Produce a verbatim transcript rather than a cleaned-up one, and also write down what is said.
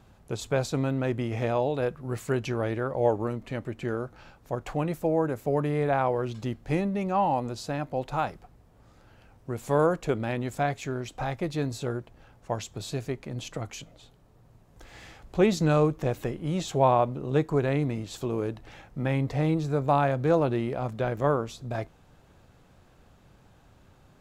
The specimen may be held at refrigerator or room temperature for twenty-four to forty-eight hours depending on the sample type. Refer to manufacturer's package insert for specific instructions. Please note that the eSwab liquid amines fluid maintains the viability of diverse bacteria.